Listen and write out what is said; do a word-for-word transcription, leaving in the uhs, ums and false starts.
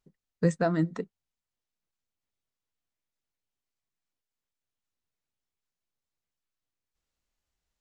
Justamente.